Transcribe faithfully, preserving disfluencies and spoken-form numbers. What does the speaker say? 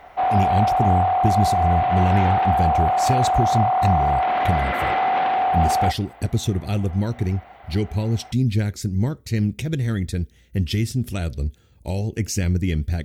Any entrepreneur, business owner, millennial, inventor, salesperson, and more can learn from. In this special episode of I Love Marketing, Joe Polish, Dean Jackson, Mark Timm, Kevin Harrington, and Jason Fladlin all examine the impact